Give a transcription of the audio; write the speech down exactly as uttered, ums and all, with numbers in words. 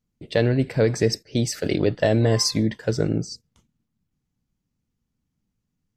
They generally coexist peacefully with their Mercenaries cousins.